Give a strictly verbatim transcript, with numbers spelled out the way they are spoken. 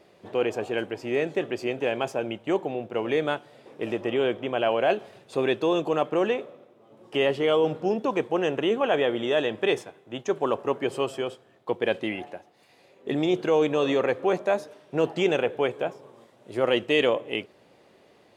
Ayer al presidente, el presidente además admitió como un problema el deterioro del clima laboral, sobre todo en Conaprole, que ha llegado a un punto que pone en riesgo la viabilidad de la empresa, dicho por los propios socios cooperativistas. El ministro hoy no dio respuestas, no tiene respuestas. Yo reitero, eh,